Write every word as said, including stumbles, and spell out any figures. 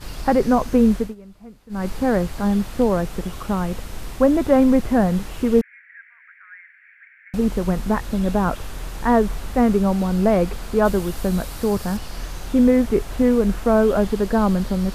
Had it not been for the intention I cherished, I am sure I should have cried. When the dame returned, she was the heater went rattling about, as, standing on one leg, the other was so much shorter, she moved it to and fro over the garment on the